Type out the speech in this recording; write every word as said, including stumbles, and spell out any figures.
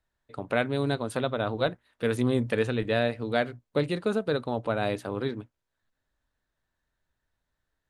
comprarme una consola para jugar, pero sí me interesa la idea de jugar cualquier cosa, pero como para desaburrirme.